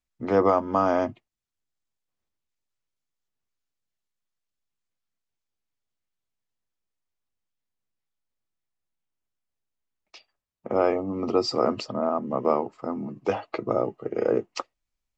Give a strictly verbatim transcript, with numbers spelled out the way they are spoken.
إجابة عامة يعني. أيام المدرسة وأيام ثانوية عامة بقى، وفاهم، والضحك بقى وكده.